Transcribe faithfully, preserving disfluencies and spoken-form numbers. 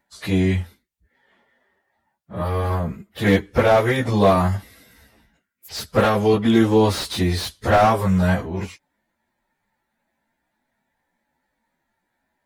uh, tie pravidlá spravodlivosti, správne,